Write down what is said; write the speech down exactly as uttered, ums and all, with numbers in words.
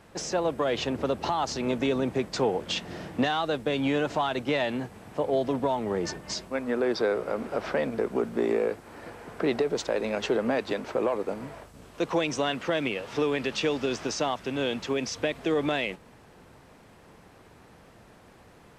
A celebration for the passing of the Olympic torch. Now they've been unified again for all the wrong reasons. When you lose a, a, a friend, it would be uh, pretty devastating, I should imagine, for a lot of them. The Queensland Premier flew into Childers this afternoon to inspect the remains.